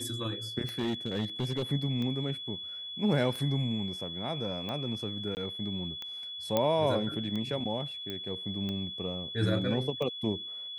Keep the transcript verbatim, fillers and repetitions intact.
decisões. Perfeito. A gente pensa que é o fim do mundo, mas, pô, não é o fim do mundo, sabe? Nada, nada na sua vida é o fim do mundo. Só, Exatamente. infelizmente, a morte que, que é o fim do mundo pra... Não Exatamente. só pra tu,